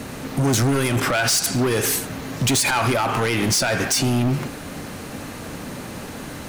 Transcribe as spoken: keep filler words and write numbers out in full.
was really impressed with just how he operated inside the team.